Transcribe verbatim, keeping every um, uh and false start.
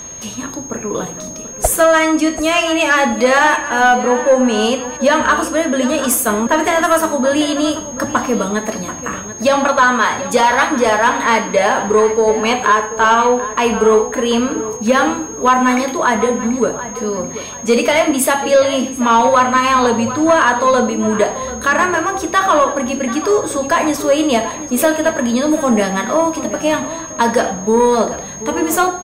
Kayaknya aku perlu lagi deh. Selanjutnya ini ada uh, brow pomade yang aku sebenarnya belinya iseng, tapi ternyata pas aku beli ini kepake banget ternyata. Yang pertama, jarang-jarang ada brow pomade atau eyebrow cream yang warnanya tuh ada dua tuh. Jadi kalian bisa pilih mau warna yang lebih tua atau lebih muda. Karena memang kita kalau pergi-pergi tuh suka nyesuaiin ya. Misal kita perginya tuh mau kondangan, oh kita pakai yang agak bold. Tapi misal